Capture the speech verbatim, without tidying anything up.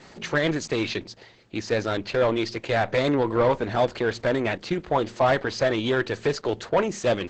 Transit stations. He says Ontario needs to cap annual growth in healthcare spending at two point five percent a year to fiscal twenty-seven